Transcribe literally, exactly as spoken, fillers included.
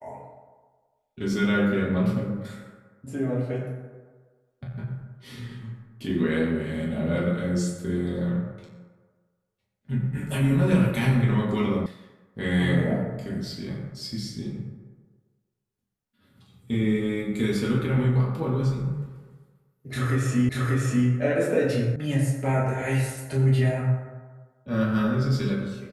Ese era que Malfoy. Sí, Malfoy. Qué güey, güey. A ver, este. Había una de Rakan que no me acuerdo. ¿De verdad? Eh, que decía, sí, sí. Eh, que decía lo que era muy guapo o algo así. Creo que sí, creo que sí. A ver, esta de Jin. Mi espada es tuya. Ajá, esa sí la dije.